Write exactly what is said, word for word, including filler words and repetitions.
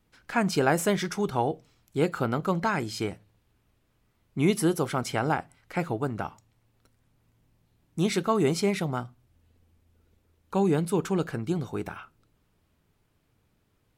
看起来三十出头，也可能更大一些。女子走上前来，开口问道：“您是高原先生吗？”高原做出了肯定的回答。